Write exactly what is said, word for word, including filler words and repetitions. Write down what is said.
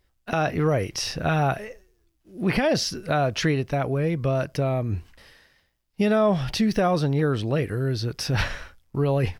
Uh, you're right. Uh, we kind of uh, treat it that way, but, um, you know, two thousand years later, is it uh, really